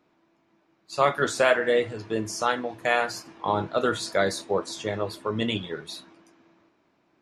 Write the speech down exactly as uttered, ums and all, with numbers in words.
Soccer Saturday has been simulcast on other Sky Sports channels for many years.